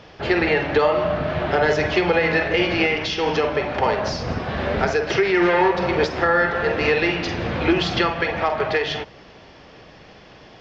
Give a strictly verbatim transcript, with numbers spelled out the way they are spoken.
Killian Dunn, and has accumulated eighty-eight show jumping points. As a three-year-old, he was third in the elite loose jumping competition.